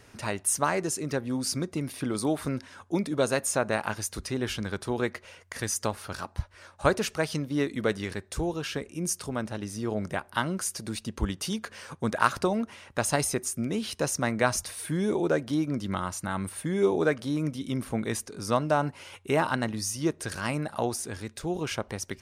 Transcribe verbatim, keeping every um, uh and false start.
Teil zwei des Interviews mit dem Philosophen und Übersetzer der aristotelischen Rhetorik Christoph Rapp. Heute sprechen wir über die rhetorische Instrumentalisierung der Angst durch die Politik. Und Achtung, das heißt jetzt nicht, dass mein Gast für oder gegen die Maßnahmen, für oder gegen die Impfung ist, sondern er analysiert rein aus rhetorischer Perspektive